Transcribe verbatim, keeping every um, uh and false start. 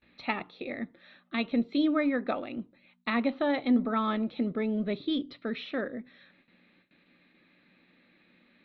tack here. I can see where you're going. Agatha and Braun can bring the heat for sure.